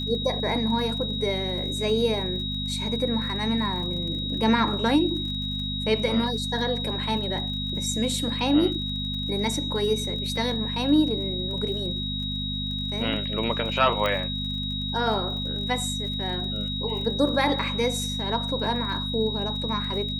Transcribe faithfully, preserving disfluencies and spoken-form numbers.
يبدأ بقى ان هو ياخد زي شهادة المحاماة من من جامعة اونلاين، فيبدأ ان هو يشتغل كمحامي بقى، بس مش محامي للناس الكويسة، بيشتغل محامي للمجرمين، فاهم؟ اللي هم كانوا شعب هو يعني اه بس ف وبتدور بقى الأحداث، علاقته بقى مع أخوه، علاقته مع حبيبته،